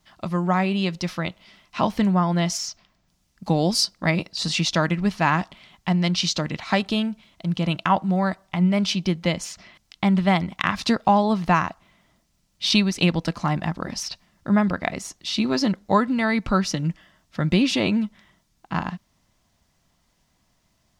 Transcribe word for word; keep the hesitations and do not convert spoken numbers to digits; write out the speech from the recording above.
a variety of different health and wellness goals, right? So she started with that, and then she started hiking and getting out more, and then she did this. And then after all of that, she was able to climb Everest. Remember, guys, she was an ordinary person from Beijing, uh,